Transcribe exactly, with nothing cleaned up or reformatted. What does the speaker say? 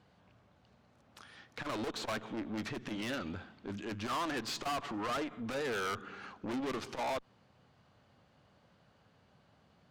Kind of looks like we, we've hit the end. If, if John had stopped right there, we would have thought